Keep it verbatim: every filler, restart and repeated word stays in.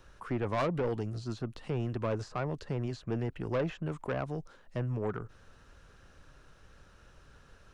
Concrete of our buildings is obtained by the simultaneous manipulation of gravel and mortar.